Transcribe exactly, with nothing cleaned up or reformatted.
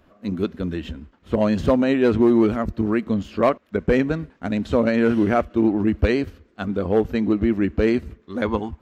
in good condition. So in some areas we will have to reconstruct the pavement, and in some areas we have to repave, and the whole thing will be repaved, level,